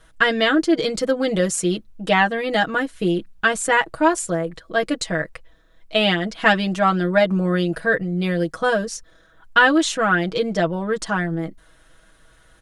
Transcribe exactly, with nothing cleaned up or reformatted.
I mounted into the window seat, gathering up my feet, I sat cross-legged like a Turk, and, having drawn the red moreen curtain nearly close, I was shrined in double retirement.